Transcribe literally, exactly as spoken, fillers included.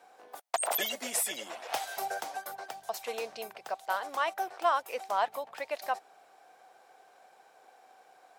BBC. Australian team के कप्तान Michael Clarke इतवार को क्रिकेट का